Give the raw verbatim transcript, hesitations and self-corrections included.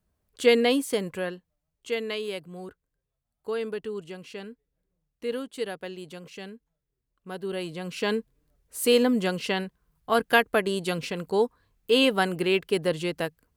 چینی سینٹرل، چینی Egmore, Coimbatore junction, Tiruchirappalli junction, Madurai junction, Salem junction اور کٹپاڈی جنکشن کو اے ون گریڈ کے درجے تک